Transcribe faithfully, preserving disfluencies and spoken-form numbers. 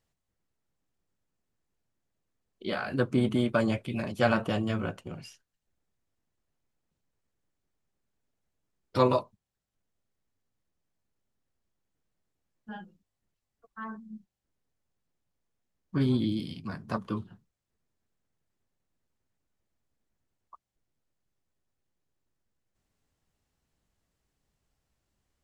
Ya, lebih dibanyakin aja latihannya berarti, Mas. Kalau wih, mantap tuh.